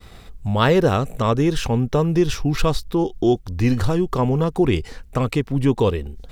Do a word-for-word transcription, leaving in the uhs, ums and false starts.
মায়েরা তাঁদের সন্তানদের সুস্বাস্থ্য ও দীর্ঘায়ু কামনা করে তাঁকে পুজো করেন।